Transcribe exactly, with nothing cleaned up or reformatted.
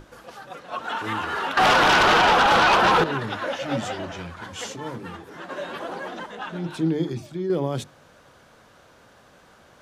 Jesus, Jack, I'm sorry. nineteen eighty-three, the last